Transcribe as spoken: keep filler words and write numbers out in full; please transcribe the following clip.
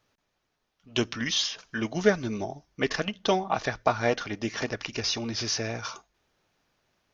De plus, le Gouvernement mettra du temps à faire paraître les décrets d'application nécessaires.